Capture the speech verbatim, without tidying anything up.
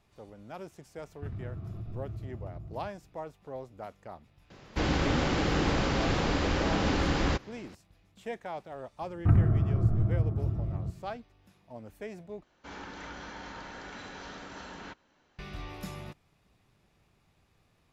of another successful repair brought to you by appliance parts pros dot com. Please check out our other repair videos available on our site, on the Facebook,